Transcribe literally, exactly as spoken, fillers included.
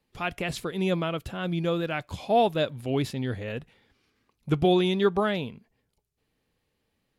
podcast for any amount of time, you know that I call that voice in your head the bully in your brain.